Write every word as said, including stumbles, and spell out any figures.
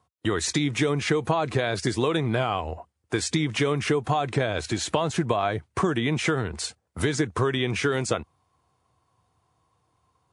Your Steve Jones Show podcast is loading now. The Steve Jones Show podcast is sponsored by Purdy Insurance. Visit Purdy Insurance on